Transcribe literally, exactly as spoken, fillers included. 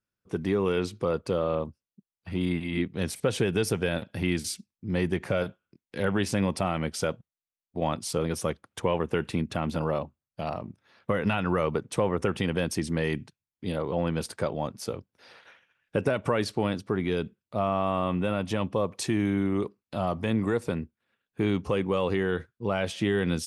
the deal is, but uh, he, especially at this event, he's made the cut every single time except once. So I think it's like twelve or thirteen times in a row, um, or not in a row, but twelve or thirteen events he's made, you know, only missed a cut once. So at that price point, it's pretty good. Um, then I jump up to uh, Ben Griffin, who played well here last year and is